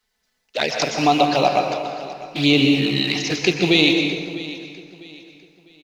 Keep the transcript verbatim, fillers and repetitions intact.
a estar fumando a cada rato. Y el, es que tuve